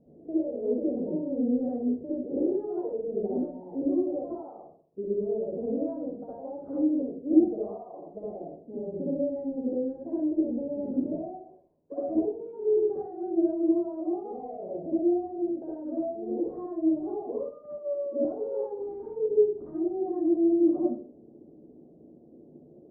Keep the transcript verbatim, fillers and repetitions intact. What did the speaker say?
네, 요즘 이유가 있을 이유가 있습니다. 미국에서 지금 백명 가까이 가는 중이죠. 네. 네, 그러면 그 삼십 일인데 백년밀밥을 연구하고 백년밀밥을 사랑해서 영상의 한빛 장이라는 것